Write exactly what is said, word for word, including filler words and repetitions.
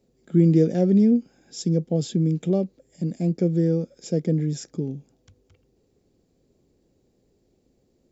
Greendale Avenue, Singapore Swimming Club and Anchorvale Secondary School